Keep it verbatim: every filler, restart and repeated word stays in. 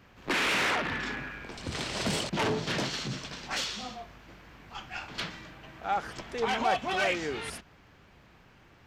Ах ты, мать твою!